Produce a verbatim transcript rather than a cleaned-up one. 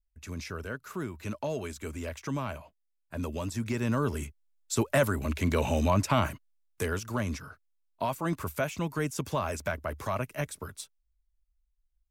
to ensure their crew can always go the extra mile, and the ones who get in early so everyone can go home on time. There's Grainger, offering professional-grade supplies backed by product experts